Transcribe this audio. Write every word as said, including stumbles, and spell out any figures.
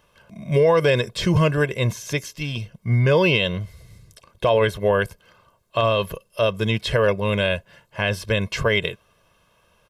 more than two hundred sixty million dollars worth of, of the new Terra Luna has been traded.